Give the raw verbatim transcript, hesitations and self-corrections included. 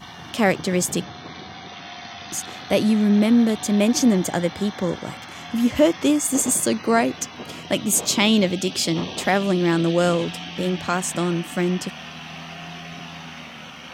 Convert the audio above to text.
characteristic that you remember to mention them to other people. Like, have you heard this? This is so great. Like this chain of addiction travelling around the world, being passed on friend to